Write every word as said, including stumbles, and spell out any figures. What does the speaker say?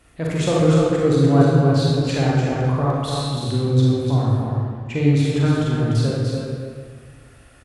After supper, it was blessed and blessed and chat about crops, the goods of the farm. James returned to him and said,